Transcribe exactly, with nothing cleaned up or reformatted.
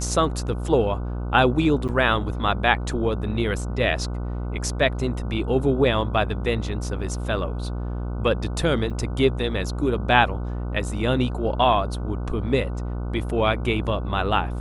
Sunk to the floor, I wheeled around with my back toward the nearest desk, expecting to be overwhelmed by the vengeance of his fellows, but determined to give them as good a battle as the unequal odds would permit before I gave up my life.